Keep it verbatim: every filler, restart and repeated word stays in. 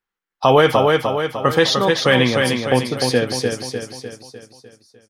However, however, however professional, professional training and supportive services